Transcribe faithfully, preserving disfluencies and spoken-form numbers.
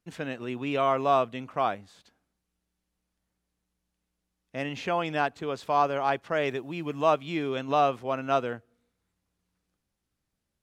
infinitely we are loved in Christ. And in showing that to us, Father, I pray that we would love you and love one another